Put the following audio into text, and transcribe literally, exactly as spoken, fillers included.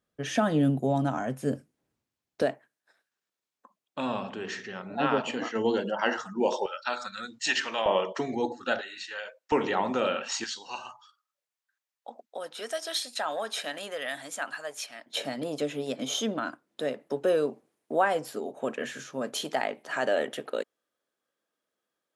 上一任国王的儿子。对。啊，对，是这样的。那确实我感觉还是很落后的，他可能继承了中国古代的一些不良的习俗。我我觉得就是掌握权力的人很想他的权权力就是延续嘛，对，不被外族或者是说替代他的这个